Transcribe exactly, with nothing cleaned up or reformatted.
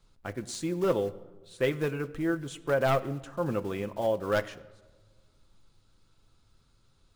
I could see little, save that it appeared to spread out interminably in all directions.